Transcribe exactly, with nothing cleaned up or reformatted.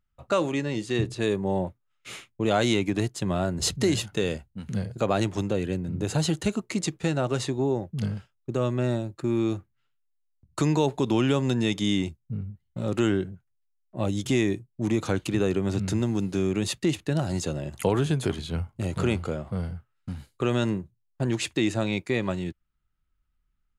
아까 우리는 이제 제 뭐 우리 아이 얘기도 했지만 십 대 네. 이십 대가 네. 많이 본다 이랬는데 사실 태극기 집회 나가시고 네. 그 다음에 그 근거 없고 논리 없는 얘기를 음. 아 이게 우리의 갈 길이다 이러면서 음. 듣는 분들은 십 대 이십 대는 아니잖아요. 어르신들이죠. 네, 그러니까요. 네. 네. 그러면 한 육십 대 이상이 꽤 많이